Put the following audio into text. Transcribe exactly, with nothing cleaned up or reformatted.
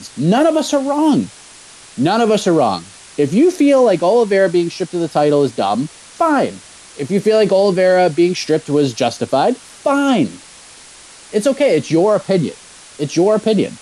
None of us are wrong. None of us are wrong. If you feel like Oliveira being stripped of the title is dumb, fine. If you feel like Oliveira being stripped was justified, fine. It's okay. It's your opinion. It's your opinion.